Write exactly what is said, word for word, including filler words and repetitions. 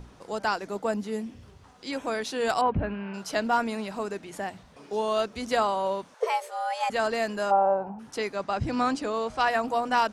我打了个冠军，一会儿是 Open 前八名以后的比赛。我比较佩服叶教练的这个把乒乓球发扬光大。